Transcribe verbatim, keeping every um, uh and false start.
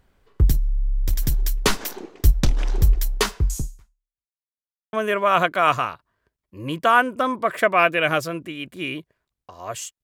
निर्वाहकाः नितान्तं पक्षपातिनः सन्ति इति आश्चर्यकरम्।